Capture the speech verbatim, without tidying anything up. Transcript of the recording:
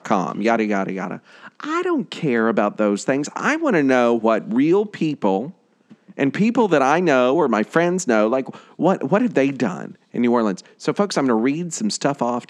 com, yada, yada, yada. I don't care about those things. I want to know what real people and people that I know or my friends know, like what, what have they done in New Orleans? So, folks, I'm going to read some stuff off